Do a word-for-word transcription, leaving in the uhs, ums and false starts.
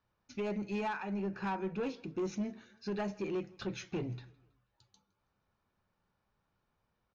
werden eher einige Kabel durchgebissen, so dass die Elektrik spinnt.